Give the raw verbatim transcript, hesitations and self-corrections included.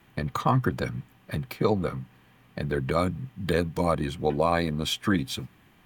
and conquered them and killed them, and their dead, dead bodies will lie in the streets of